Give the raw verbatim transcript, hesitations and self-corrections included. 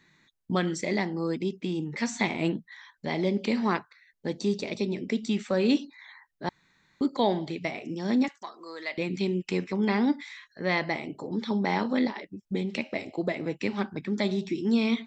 Mình sẽ là người đi tìm khách sạn và lên kế hoạch và chi trả cho những cái chi phí. Và cuối cùng thì bạn nhớ nhắc mọi người là đem thêm kem chống nắng và bạn cũng thông báo với lại bên các bạn của bạn về kế hoạch mà chúng ta di chuyển nha.